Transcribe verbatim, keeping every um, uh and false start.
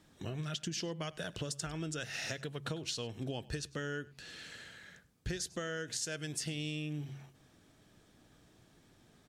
I'm not too sure about that. Plus, Tomlin's a heck of a coach. So I'm going Pittsburgh. Pittsburgh seventeen.